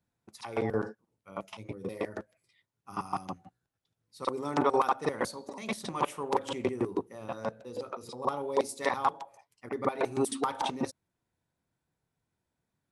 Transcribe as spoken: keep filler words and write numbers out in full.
entire uh, Kingler there. Um, so we learned a lot there. So thanks so much for what you do. Uh, there's, a, there's a lot of ways to help everybody who's watching this.